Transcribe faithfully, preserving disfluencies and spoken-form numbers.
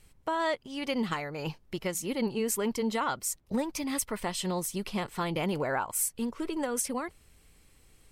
But you didn't hire me because you didn't use LinkedIn Jobs. LinkedIn has professionals you can't find anywhere else, including those who aren't